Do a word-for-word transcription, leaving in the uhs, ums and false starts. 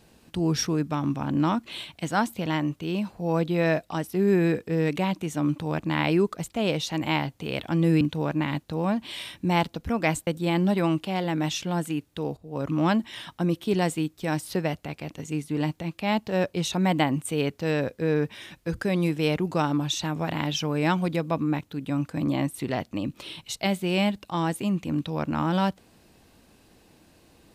túlsúlyban vannak. Ez azt jelenti, hogy az ő gátizomtornájuk az teljesen eltér a női tornától, mert a progeszt egy ilyen nagyon kellemes lazító hormon, ami kilazítja a szöveteket, az ízületeket, és a medencét könnyűvé, rugalmassá varázsolja, hogy a baba meg tudjon könnyen születni. És ezért az intim torna alatt